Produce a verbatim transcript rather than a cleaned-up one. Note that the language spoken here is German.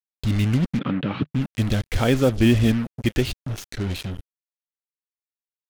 die Minutenandachten in der Kaiser-Wilhelm-Gedächtniskirche.